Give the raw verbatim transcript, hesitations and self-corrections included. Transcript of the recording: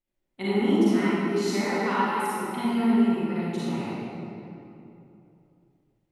In the meantime, please share the podcast with anyone you think would enjoy it.